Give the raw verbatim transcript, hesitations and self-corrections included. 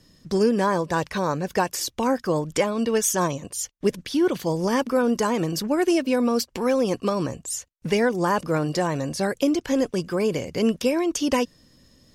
Blue Nile dot com have got sparkle down to a science with beautiful lab-grown diamonds worthy of your most brilliant moments. Their lab-grown diamonds are independently graded and guaranteed I-